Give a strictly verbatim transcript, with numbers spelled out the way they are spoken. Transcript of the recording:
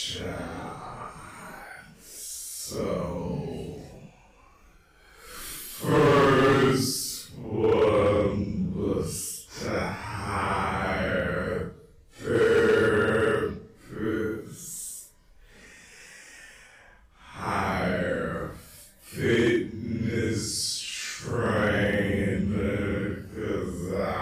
So, first one was to hire therapists, hire fitness trainers, because I